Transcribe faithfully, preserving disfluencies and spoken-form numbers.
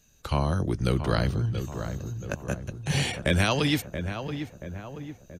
car with no driver, no driver, no driver. And how will you? And how will you? And how will you? And